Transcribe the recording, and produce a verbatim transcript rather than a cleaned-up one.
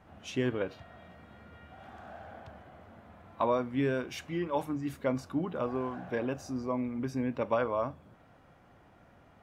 Schielbrett. Aber wir spielen offensiv ganz gut, also wer letzte Saison ein bisschen mit dabei war,